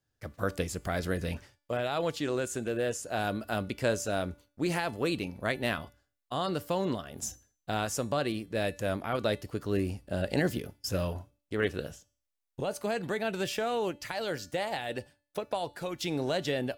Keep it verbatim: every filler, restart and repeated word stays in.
a birthday surprise or anything. But I want you to listen to this um, um, because um, we have waiting right now on the phone lines uh, somebody that um, I would like to quickly uh, interview. So get ready for this. Let's go ahead and bring onto the show Tyler's dad, football coaching legend